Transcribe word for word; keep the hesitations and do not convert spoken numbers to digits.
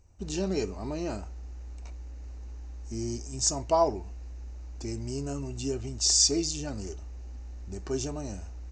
Rio de Janeiro, amanhã. E em São Paulo, termina no dia vinte e seis de janeiro, depois de amanhã.